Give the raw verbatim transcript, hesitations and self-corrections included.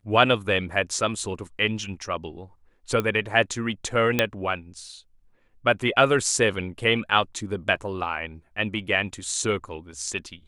One of them had some sort of engine trouble, so that it had to return at once. But the other seven came out to the battle line and began to circle the city.